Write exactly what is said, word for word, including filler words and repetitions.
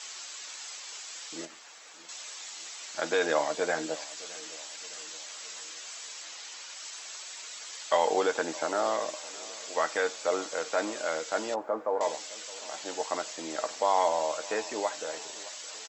اعدادي او اعدادي هندسه اه اولى تاني سنه، وبعد كده تانية تانية وثالثه ورابعه عشان يبقوا خمس سنين، اربعه اساسي وواحده اعدادي.